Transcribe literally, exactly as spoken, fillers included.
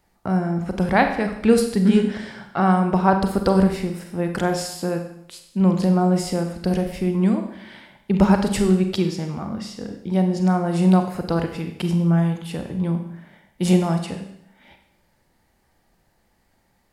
фотографіях. Плюс тоді mm-hmm. багато фотографів якраз ну, займалися фотографією, і багато чоловіків займалися. Я не знала жінок-фотографів, які знімають ню, жіноче.